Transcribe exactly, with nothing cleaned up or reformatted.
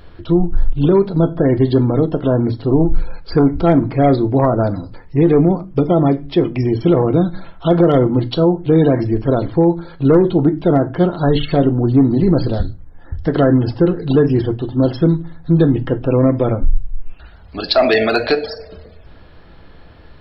ለውጥ መታየት የጀመረው ጠቅላይ ሚኒስትሩ ስልጣን ከያዙ በኋላ ነው። ይሄ ደግሞ በጣም አጭር ጊዜ ስለሆነ ሀገራዊ ምርጫው ለሌላ ጊዜ ተላልፎ ለውጡ ቢጠናከር አይሻልም ወይ የሚል ይመስላል። ጠቅላይ ሚኒስትር ለዚህ የሰጡት መልስም እንደሚከተለው ነበር። ምርጫን በሚመለከት